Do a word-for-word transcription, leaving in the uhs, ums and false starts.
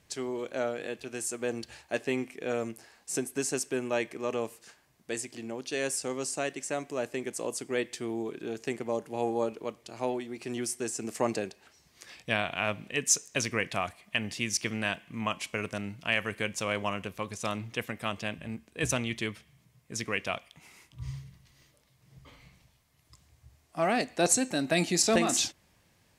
to uh, to this event. I think um, since this has been like a lot of basically Node.js server-side example, I think it's also great to uh, think about how, what, what, how we can use this in the front end. Yeah, um, it's, it's a great talk, and he's given that much better than I ever could, so I wanted to focus on different content, and it's on YouTube. It's a great talk. All right, that's it then. Thank you so Thanks. much.